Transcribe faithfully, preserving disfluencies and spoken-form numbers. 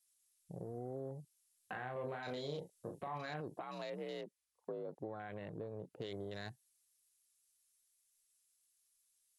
โอ้อ่าประมาณนี้ถูกต้องนะถูกต้องเลยที่คุยกับกูมาเนี่ยเรื่องเพลงนี้นะ